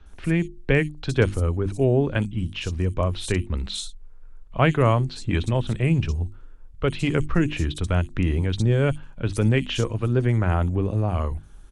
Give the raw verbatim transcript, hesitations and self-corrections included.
beg to differ with all and each of the above statements. I grant he is not an angel, but he approaches to that being as near as the nature of a living man will allow.